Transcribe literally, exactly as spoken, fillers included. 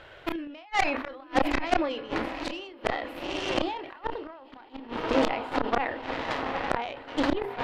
And Mary for the last time, ladies. Jesus. And all the girls want him to do it, I swear. I, he's